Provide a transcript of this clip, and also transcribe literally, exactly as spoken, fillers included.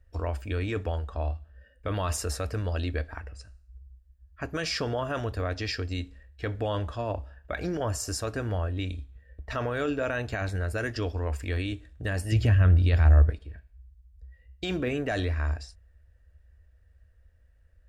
جغرافیایی بانک‌ها و مؤسسات مالی بپردازم. حتما شما هم متوجه شدید که بانک‌ها و این مؤسسات مالی تمایل دارن که از نظر جغرافیایی نزدیک همدیگه قرار بگیرن. این به این دلیل هست